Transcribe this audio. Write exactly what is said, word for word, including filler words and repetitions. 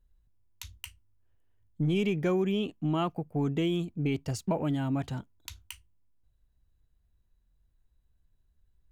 Nyiri gauri mako kodai be tasba o nyamata.